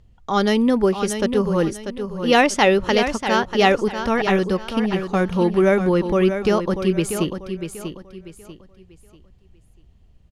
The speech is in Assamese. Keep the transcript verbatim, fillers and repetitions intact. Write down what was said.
অনন্য বৈশিষ্ট্যটো হ'ল ইয়াৰ চাৰিওফালে থকা ইয়াৰ উত্তৰ আৰু দক্ষিণ দিশৰ ঢৌবোৰৰ বৈপৰীত্য অতি বেছি।